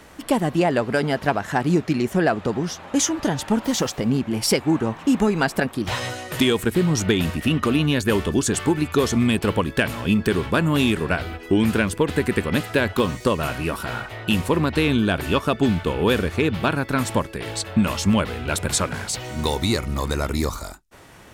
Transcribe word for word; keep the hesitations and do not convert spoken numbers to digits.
Y cada día a Logroño a trabajar y utilizo el autobús. Es un transporte sostenible, seguro y voy más tranquila. Te ofrecemos veinticinco líneas de autobuses públicos metropolitano, interurbano y rural. Un transporte que te conecta con toda La Rioja. Infórmate en larioja.org barra transportes. Nos mueven las personas. Gobierno de La Rioja.